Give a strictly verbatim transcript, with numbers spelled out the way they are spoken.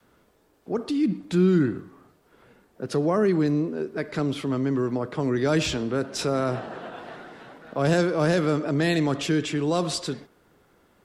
What do you do? It's a worry when that comes from a member of my congregation, but uh, I have I have a, a man in my church who loves to